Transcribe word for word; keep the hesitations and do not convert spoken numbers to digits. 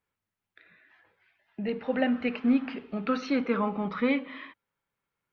Des problèmes techniques ont aussi été rencontrés.